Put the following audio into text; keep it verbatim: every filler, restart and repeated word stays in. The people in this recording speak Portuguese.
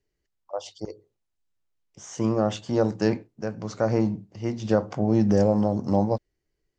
Acho que sim, acho que ela deve, deve buscar a rede, rede de apoio dela na nova.